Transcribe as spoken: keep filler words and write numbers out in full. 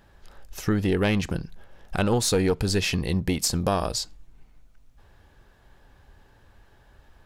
through the arrangement, and also your position in beats and bars.